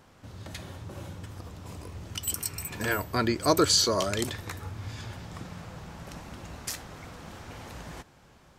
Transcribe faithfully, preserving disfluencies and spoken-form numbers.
Now on the other side,